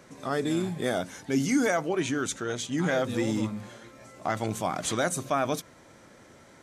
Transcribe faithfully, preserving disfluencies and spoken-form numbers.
I D. Yeah. yeah. Now you have, what is yours, Chris? You have, have the, the iPhone five. So that's the five. Let's